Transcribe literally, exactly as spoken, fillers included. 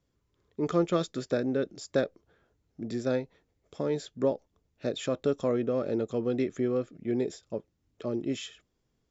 in contrast to standard step design points blocks had shorter corridors and accommodated fewer units of on each